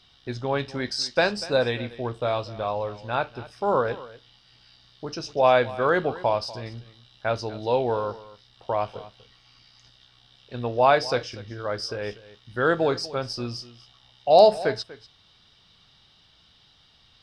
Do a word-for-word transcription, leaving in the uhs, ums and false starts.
is going to expense that eighty-four thousand dollars, not defer it, which is why variable costing has a lower profit. In the Y section here, I say variable expenses, all fixed